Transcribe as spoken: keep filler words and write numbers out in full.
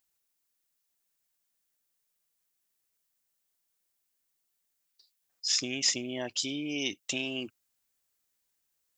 Sim, sim, aqui tem